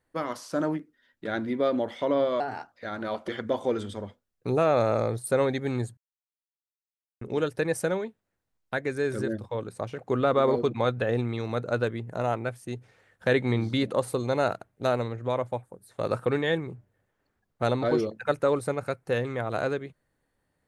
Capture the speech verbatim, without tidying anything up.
بقى على الثانوي، يعني دي بقى مرحلة يعني تحبها خالص بصراحة. لا، الثانوي دي بالنسبه من اولى لتانية ثانوي حاجه زي الزفت تمام. خالص، عشان كلها بقى باخد مواد علمي ومواد ادبي. انا عن نفسي خارج من بيت بالظبط. اصلا ان انا لا انا مش بعرف احفظ، فدخلوني علمي. فلما اخش ايوه. دخلت اول سنه خدت علمي على ادبي.